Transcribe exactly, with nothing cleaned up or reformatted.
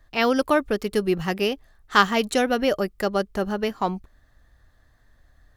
এওঁলোকৰ প্ৰতিটো বিভাগে সাহায্যৰ বাবে ঐক্যবদ্ধভাৱে সম্পূৰ্ণ